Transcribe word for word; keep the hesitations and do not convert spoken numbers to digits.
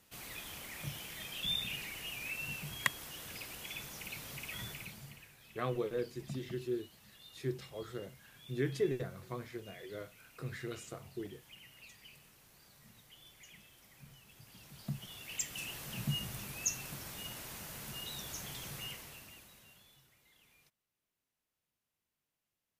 然后我再去及时去去逃出来。你觉得这两个方式哪一个更适合散户一点？